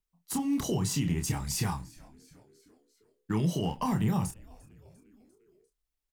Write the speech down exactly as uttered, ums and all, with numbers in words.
宗拓系列奖项，荣获二零二三